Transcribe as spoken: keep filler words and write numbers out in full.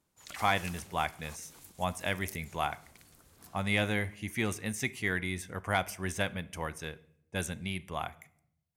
pride in his blackness, wants everything black. On the other, he feels insecurities or perhaps resentment towards it, doesn't need black.